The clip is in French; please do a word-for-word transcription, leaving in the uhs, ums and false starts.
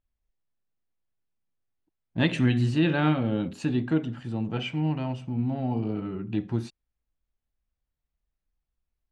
Mec, je me disais là, euh, tu sais, l'école, ils présentent vachement là en ce moment euh, des possibilités.